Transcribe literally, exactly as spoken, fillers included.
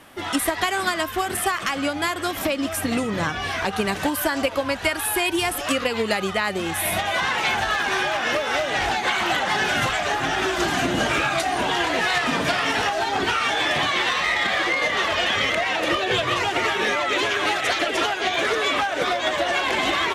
Y sacaron a la fuerza a Leonardo Félix Luna, a quien acusan de cometer serias irregularidades.